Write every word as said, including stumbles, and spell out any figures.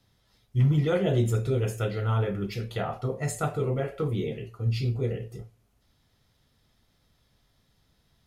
Il miglior realizzatore stagionale blucerchiato è stato Roberto Vieri con cinque reti.